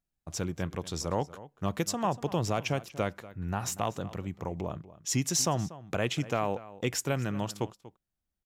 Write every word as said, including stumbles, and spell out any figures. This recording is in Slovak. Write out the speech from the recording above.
celý ten proces rok. No a keď som mal potom začať, tak nastal ten prvý problém. Síce som prečítal extrémne množstvo